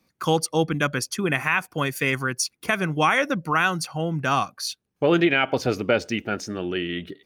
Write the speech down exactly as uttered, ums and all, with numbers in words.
Colts opened up as two and a half point favorites. Kevin, why are the Browns home dogs? Well, Indianapolis has the best defense in the league.